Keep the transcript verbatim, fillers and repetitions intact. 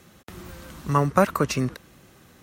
Ma un parco ci